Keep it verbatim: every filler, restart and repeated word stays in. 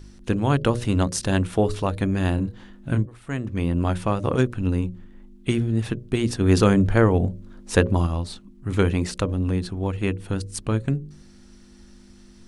Then why doth he not stand forth like a man, and befriend me and my father openly, even if it be to his own peril?" said Myles, reverting stubbornly to what he had first spoken.